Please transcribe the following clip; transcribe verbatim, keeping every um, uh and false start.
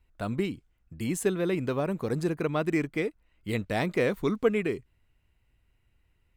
தம்பி, டீசல் விலை இந்த வாரம் குறைஞ்சிருக்கிற மாதிரி இருக்கே, என் டேங்க ஃபுல் பண்ணிடு.